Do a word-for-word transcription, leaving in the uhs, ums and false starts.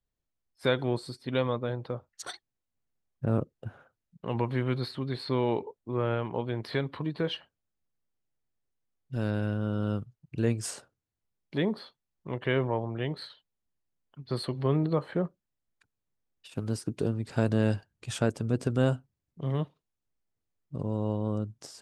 Sehr großes Dilemma dahinter. Ja, Aber wie würdest du dich so ähm, orientieren politisch? äh, links. Links? Okay, warum links? Gibt es so Gründe dafür? Ich finde, es gibt irgendwie keine gescheite Mitte mehr. Mhm. Und